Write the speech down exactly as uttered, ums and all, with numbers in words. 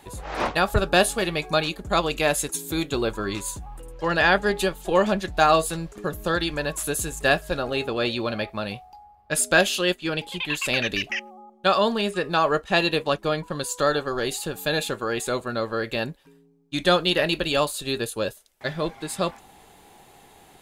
Now for the best way to make money, you could probably guess it's food deliveries. For an average of four hundred thousand per thirty minutes, this is definitely the way you want to make money. Especially if you want to keep your sanity. Not only is it not repetitive like going from a start of a race to a finish of a race over and over again, you don't need anybody else to do this with. I hope this helped.